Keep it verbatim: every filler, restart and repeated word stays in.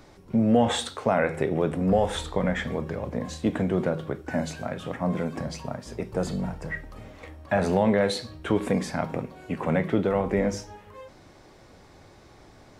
most clarity, with most connection with the audience. You can do that with ten slides or one hundred ten slides. It doesn't matter. As long as two things happen. You connect with the audience